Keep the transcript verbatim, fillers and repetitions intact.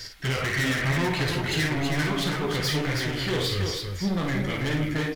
De la pequeña parroquia surgieron numerosas vocaciones religiosas, fundamentalmente